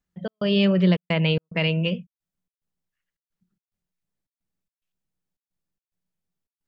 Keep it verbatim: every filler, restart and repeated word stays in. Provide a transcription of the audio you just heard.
तो ये मुझे लगता है नहीं वो करेंगे।